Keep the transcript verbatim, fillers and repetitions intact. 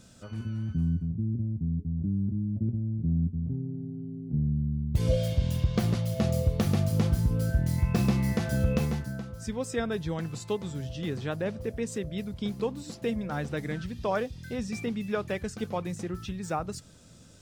Se você anda de ônibus todos os dias, já deve ter percebido que em todos os terminais da Grande Vitória existem bibliotecas que podem ser utilizadas